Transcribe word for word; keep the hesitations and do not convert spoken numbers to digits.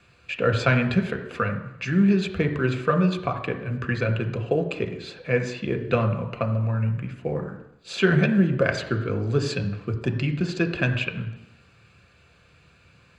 Our scientific friend drew his papers from his pocket and presented the whole case, as he had done upon the morning before. Sir Henry Baskerville listened with the deepest attention.